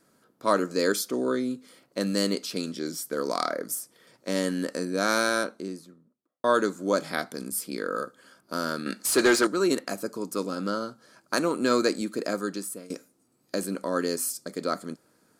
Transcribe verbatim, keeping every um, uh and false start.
part of their story, and then it changes their lives. And that is part of what happens here. Um, so there's a really an ethical dilemma. I don't know that you could ever just say, as an artist, like a document,